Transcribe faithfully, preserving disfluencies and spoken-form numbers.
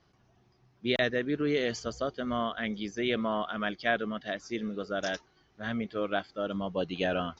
بیادبی روی احساسات ما، انگیزهی ما، عملکرد ما تأثیر میگذارد و همینطور رفتار ما با دیگران.